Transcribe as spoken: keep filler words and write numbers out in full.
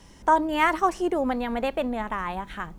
ตอนนี้เท่าที่ดูมันยังไม่ได้เป็นเนื้อร้ายอะค่ะ